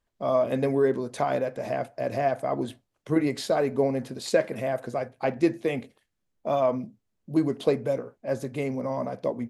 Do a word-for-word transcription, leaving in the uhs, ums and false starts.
uh, and then we were able to tie it at the half. At half, I was pretty excited going into the second half because I I did think um, we would play better as the game went on. I thought we